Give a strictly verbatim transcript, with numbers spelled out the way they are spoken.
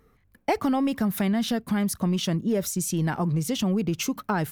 Economic and Financial Crimes Commission E F C C na organization wey dey chook eye